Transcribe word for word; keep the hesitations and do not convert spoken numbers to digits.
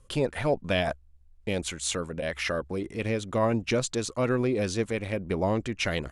"Can't help that," answered Servadac sharply. "It has gone just as utterly as if it had belonged to China."